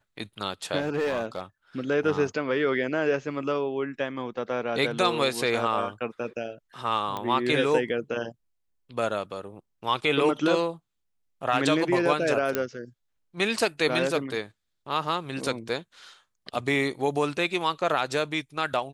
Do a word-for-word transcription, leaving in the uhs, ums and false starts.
इतना अच्छा है अरे वहाँ यार, का। मतलब ये तो हाँ सिस्टम वही हो गया ना, जैसे मतलब ओल्ड टाइम में होता था, राजा एकदम लोग वो वैसे, सारा हाँ। करता था। हाँ अभी वहाँ भी के वैसा ही लोग, करता है। बराबर, वहाँ के तो लोग तो मतलब राजा मिलने को दिया भगवान जाता है जाते हैं। राजा से? मिल सकते, मिल राजा से मिल सकते। हाँ हाँ मिल तो सकते। अभी वो बोलते हैं कि वहाँ का राजा भी इतना डाउन